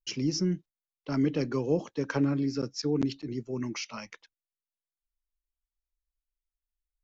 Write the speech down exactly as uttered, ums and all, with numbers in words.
schließen, damit der Geruch der Kanalisation nicht in die Wohnung steigt.